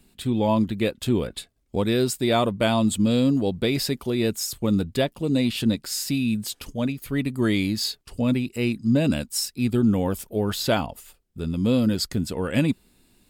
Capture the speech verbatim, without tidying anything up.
too long to get to it. What is the out-of-bounds moon? Well, basically it's when the declination exceeds twenty-three degrees, twenty-eight minutes, either north or south. Then the moon is, cons- or any